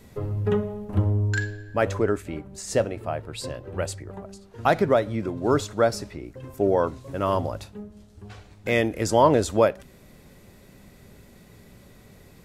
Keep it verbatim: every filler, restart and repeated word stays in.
My Twitter feed, seventy-five percent recipe requests. I could write you the worst recipe for an omelet, and as long as what